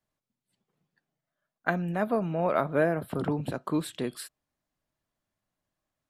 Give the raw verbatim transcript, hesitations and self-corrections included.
I am never more aware of a room's acoustics.